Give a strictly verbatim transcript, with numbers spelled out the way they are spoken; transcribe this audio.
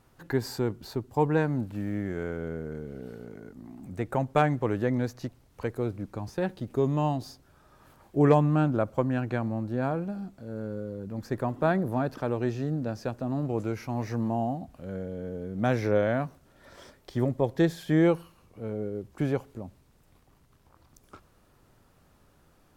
que ce, ce problème du, euh, des campagnes pour le diagnostic précoce du cancer qui commence au lendemain de la Première Guerre mondiale, euh, donc ces campagnes vont être à l'origine d'un certain nombre de changements euh, majeurs qui vont porter sur euh, plusieurs plans.